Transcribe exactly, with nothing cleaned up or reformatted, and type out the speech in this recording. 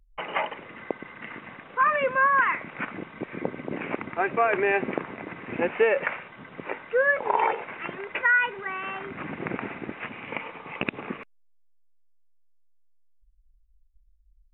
Hurry, Mark! High five, man. That's it. Good news. I'm sideways.